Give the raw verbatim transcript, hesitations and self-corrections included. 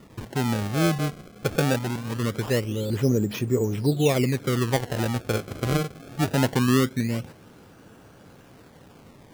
كنا نزيدو مثلا هذوما كثار الجمله اللي باش يبيعوا جوجو على مثل الضغط على مثل مثلا كميات من